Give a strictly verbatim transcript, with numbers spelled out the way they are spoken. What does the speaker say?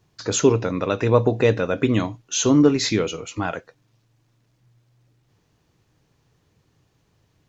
Els que surten de la teva boqueta de pinyó són deliciosos, Marc.